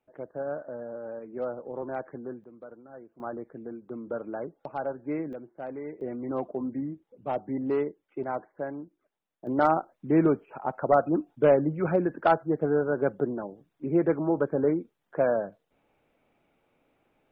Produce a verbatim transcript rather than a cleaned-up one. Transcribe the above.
ከተ የኦሮሚያ ክልል ድንበርና የሶማሌ ክልል ድንበር ላይ ሐረርጌ ለምሳሌ ሚኖ ቁምቢ ባቢሌ ጭናክሰን እና ሌሎች አካባቢም በልዩ ኃይል ጥቃት እየተደረገብን ነው ይሄ ደግሞ በተለይ ከ